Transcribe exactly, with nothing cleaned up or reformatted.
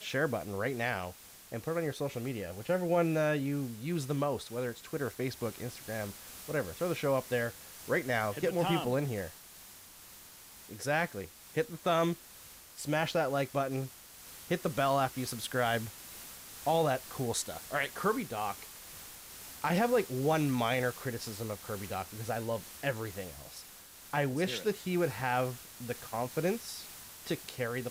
share button right now and put it on your social media, whichever one uh, you use the most, whether it's Twitter, Facebook, Instagram, whatever. Throw the show up there right now. Hit Get more thumb. people in here. Exactly. Hit the thumb, smash that like button, hit the bell after you subscribe, all that cool stuff. All right, Kirby Doc. I have like one minor criticism of Kirby Doc because I love everything else. I Let's wish that he would have the confidence to carry the